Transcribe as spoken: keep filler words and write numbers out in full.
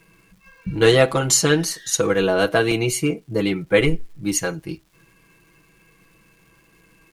No hi ha consens sobre la data d'inici de l'Imperi Bizantí.